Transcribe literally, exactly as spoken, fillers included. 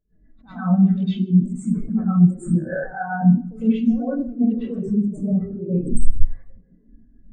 challenge which she seeks to put on this year. Um, so she's worked with the three days.